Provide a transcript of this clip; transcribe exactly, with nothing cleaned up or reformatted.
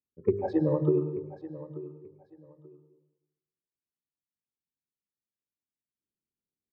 Lo que está haciendo con tu hijo, lo que está haciendo con tu hijo, lo que está haciendo con tu hijo.